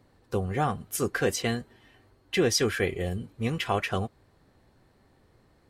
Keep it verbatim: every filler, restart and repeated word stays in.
董让，字克谦，浙秀水人，明朝成